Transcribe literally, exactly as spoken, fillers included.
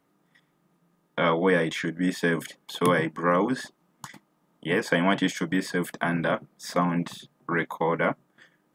uh, where it should be saved. So I browse. Yes, I want it to be saved under sound recorder.